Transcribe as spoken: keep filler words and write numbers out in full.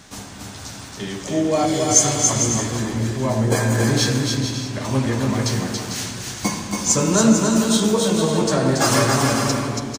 kowa ya san abin da ya kowa mai dangane shi da abin da ya kamace mace sannan su waɗannan mutane a